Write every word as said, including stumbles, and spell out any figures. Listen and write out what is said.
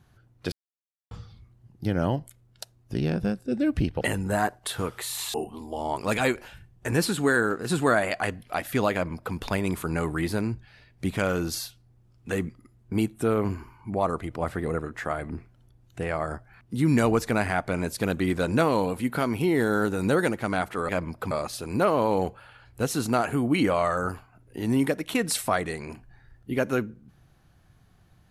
Just, you know, the, uh, the the new people. And that took so long. Like I, and this is where this is where I I, I feel like I'm complaining for no reason, because they meet the water people. I forget whatever tribe they are. You know what's going to happen. It's going to be the, no, if you come here, then they're going to come after us. And no, this is not who we are. And then you got the kids fighting. You got the